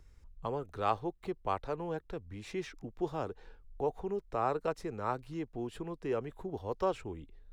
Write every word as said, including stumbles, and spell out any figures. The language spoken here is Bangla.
আমার গ্রাহককে পাঠানো একটা বিশেষ উপহার কখনো তাঁর কাছে না গিয়ে পৌঁছনোতে আমি খুব হতাশ হই।